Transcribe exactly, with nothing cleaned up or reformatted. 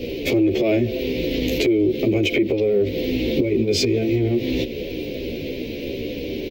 fun to play to a bunch of people that are waiting to see it, you know.